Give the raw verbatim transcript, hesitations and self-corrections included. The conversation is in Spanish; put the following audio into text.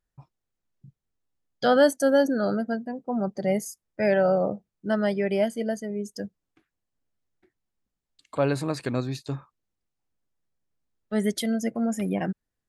Todas, todas no, me faltan como tres, pero la mayoría sí las he visto. ¿Cuáles son las que no has visto? Pues de hecho no sé cómo se llama.